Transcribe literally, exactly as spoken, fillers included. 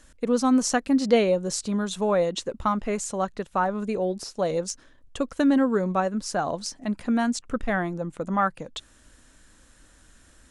It was on the second day of the steamer's voyage that Pompey selected five of the old slaves, took them in a room by themselves, and commenced preparing them for the market.